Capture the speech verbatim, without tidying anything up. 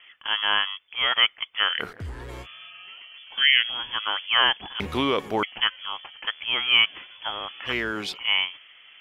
Glue up board pairs